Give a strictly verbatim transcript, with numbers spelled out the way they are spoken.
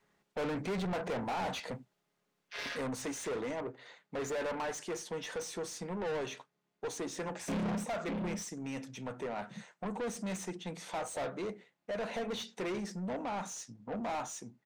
A Olimpíada de Matemática, eu não sei se você lembra, mas era mais questões de raciocínio lógico. Ou seja, você não precisava saber conhecimento de matemática. O único conhecimento que você tinha que saber era regra de três no máximo, no máximo.